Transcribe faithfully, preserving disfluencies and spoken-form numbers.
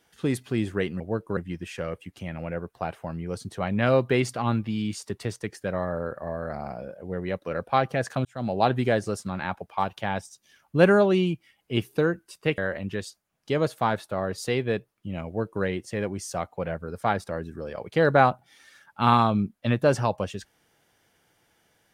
please, please rate and work or review the show if you can on whatever platform you listen to. I know based on the statistics that are, are uh, where we upload our podcast comes from, a lot of you guys listen on Apple Podcasts. Literally a third to take care and just give us five stars. Say that, you know, we're great. Say that we suck, whatever. The five stars is really all we care about. Um, and it does help us just